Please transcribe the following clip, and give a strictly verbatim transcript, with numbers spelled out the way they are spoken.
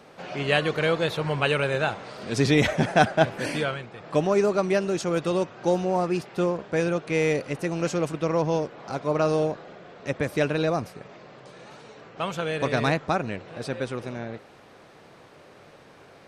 Y ya yo creo que somos mayores de edad. Sí, sí. Efectivamente. ¿Cómo ha ido cambiando y sobre todo cómo ha visto, Pedro, que este Congreso de los Frutos Rojos ha cobrado especial relevancia? Vamos a ver... Porque además eh, es partner, S P Soluciones.